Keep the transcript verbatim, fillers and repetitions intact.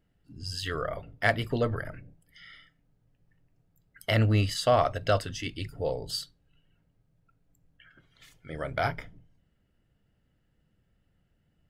zero at equilibrium. And we saw that delta G equals, let me run back.